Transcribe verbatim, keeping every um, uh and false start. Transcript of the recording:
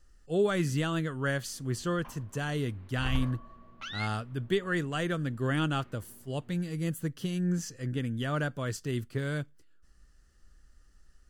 always yelling at refs. We saw it today again. Uh, the bit where he laid on the ground after flopping against the Kings and getting yelled at by Steve Kerr.